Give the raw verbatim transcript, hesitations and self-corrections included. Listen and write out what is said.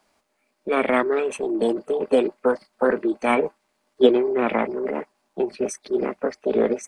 La rama descendente del postorbital tiene una ranura en su esquina posterior externa.